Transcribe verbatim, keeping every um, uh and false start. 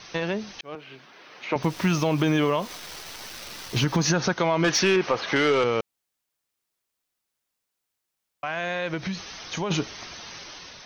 Tu vois, je, je suis un peu plus dans le bénévolat. Je considère ça comme un métier parce que... Euh... Ouais, mais plus... Tu vois, je...